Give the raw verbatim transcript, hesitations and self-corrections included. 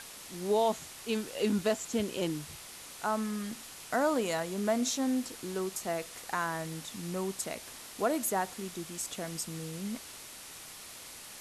worth in investing in? Um, earlier you mentioned low-tech and no-tech. What exactly do these terms mean?